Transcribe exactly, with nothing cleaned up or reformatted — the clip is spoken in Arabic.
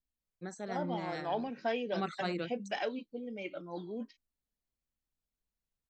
مثلا طبعا آه، عمر عمر خيرت انا خيرت. بحب قوي كل ما يبقى موجود